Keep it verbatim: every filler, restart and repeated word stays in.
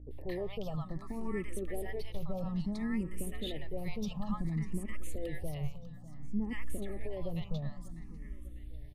Curriculum report is presented for voting during the session of granting confidence next Thursday. Next order of interest.